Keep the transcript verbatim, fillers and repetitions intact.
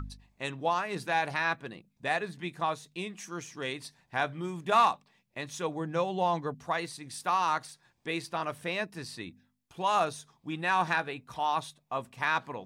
And why is that happening? That is because interest rates have moved up. And so we're no longer pricing stocks based on a fantasy. Plus, we now have a cost of capital.